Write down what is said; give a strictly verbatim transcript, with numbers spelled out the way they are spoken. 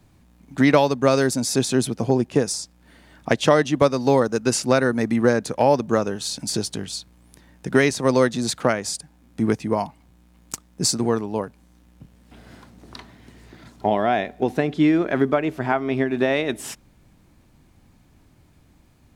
Greet all the brothers and sisters with a holy kiss. I charge you by the Lord that this letter may be read to all the brothers and sisters. The grace of our Lord Jesus Christ be with you all. This is the word of the Lord. All right. Well, thank you, everybody, for having me here today. It's